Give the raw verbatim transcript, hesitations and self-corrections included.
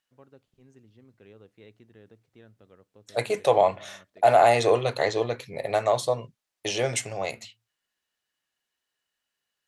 برضك ينزل الgym كرياضة، في أكيد رياضات كتيرة أنت جرّبتها تاني أكيد غير طبعًا، الgym أنا تفتكر؟ عايز أقول لك عايز أقول لك إن إن أنا أصلًا الgym مش من هواياتي.